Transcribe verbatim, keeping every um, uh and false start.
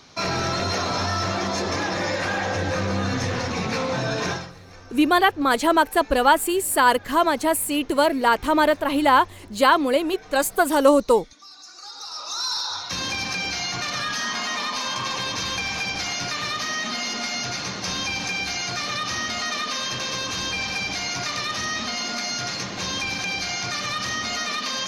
विमानात माझ्या मागचा प्रवासी सारखा माझ्या सीटवर लाथा मारत राहिला, ज्यामुळे मी त्रस्त झालो होतो.